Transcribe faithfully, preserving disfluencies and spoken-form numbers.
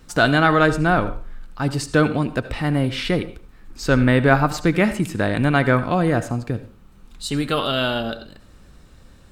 And then I realised, no, I just don't want the penne shape. So maybe I'll have spaghetti today. And then I go, oh yeah, sounds good. See, we got uh,